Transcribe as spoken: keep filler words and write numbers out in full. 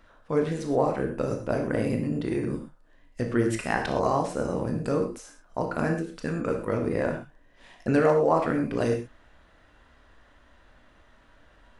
for it is watered both by rain and dew. It breeds cattle also, and goats, all kinds of timber grow here, and there are watering places